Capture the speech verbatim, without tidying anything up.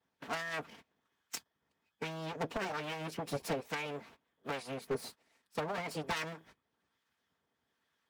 Uh, the, the plate I used, which is too thin, was useless. So what I actually done